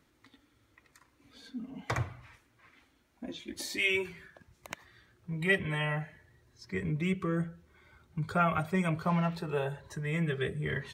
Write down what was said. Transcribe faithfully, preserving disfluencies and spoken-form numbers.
So, as you can see, I'm getting there. It's getting deeper. I'm com I think I'm coming up to the to the end of it here.